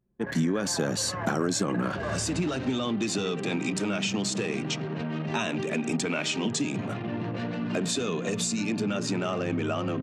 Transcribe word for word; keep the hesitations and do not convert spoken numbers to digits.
U S S Arizona. A city like Milan deserved an international stage and an international team. And so F C Internazionale Milano